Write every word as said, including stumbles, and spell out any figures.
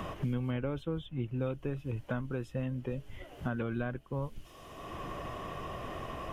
Numerosos islotes están presentes a lo largo